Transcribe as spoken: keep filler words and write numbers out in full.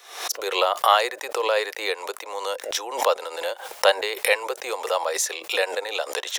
ബിർള ആയിരത്തി തൊള്ളായിരത്തി എൺപത്തി മൂന്ന് ജൂൺ പതിനൊന്നിന് തൻ്റെ എൺപത്തി ഒമ്പതാം വയസ്സിൽ ലണ്ടനിൽ അന്തരിച്ചു.